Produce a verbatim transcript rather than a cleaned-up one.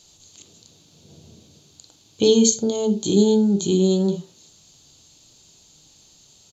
песня динь динь